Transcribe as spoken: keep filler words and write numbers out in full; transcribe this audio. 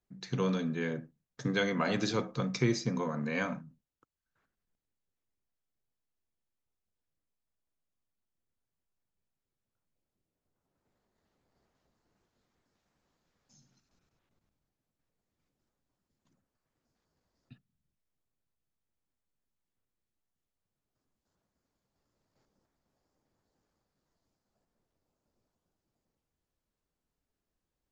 뒤로는 이제 굉장히 많이 드셨던 케이스인 것 같네요.